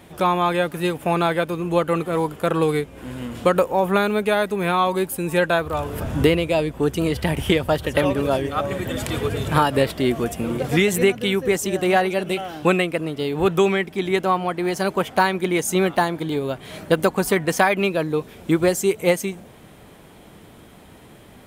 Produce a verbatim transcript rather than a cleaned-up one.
काम आ गया, किसी का फ़ोन आ गया तो तुम वो अटेंड करोगे कर लोगे। बट ऑफलाइन में क्या है, तुम यहाँ आओगे एक सिंसियर टाइप रहोगे। देने का अभी कोचिंग स्टार्ट किया, फर्स्ट अटेम्प्ट दूंगा अभी। आपने भी दृष्टि कोचिंग? हाँ, दृष्टि कोचिंग। रील्स देख के यूपीएससी की तैयारी कर दे, वो नहीं करनी चाहिए। वो दो मिनट के लिए तो वहाँ मोटिवेशन है, कुछ टाइम के लिए, सीमित टाइम के लिए होगा। जब तक खुद से डिसाइड नहीं कर लो यूपीएससी ऐसी